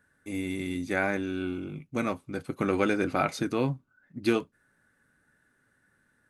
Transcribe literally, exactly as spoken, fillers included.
Y ya el, bueno, después con los goles del Barça y todo, yo